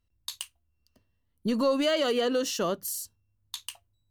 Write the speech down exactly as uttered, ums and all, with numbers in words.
You go wear your yellow shorts?